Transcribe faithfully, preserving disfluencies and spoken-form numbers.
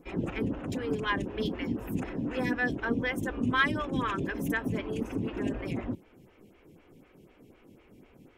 and, and doing a lot of maintenance. We have a, a list a mile long of stuff that needs to be done there.